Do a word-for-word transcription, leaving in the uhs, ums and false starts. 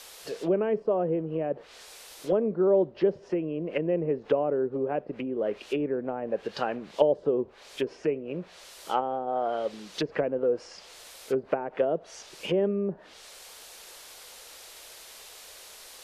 when I saw him, he had one girl just singing, and then his daughter, who had to be like eight or nine at the time, also just singing. Um, just kind of those those backups. Him.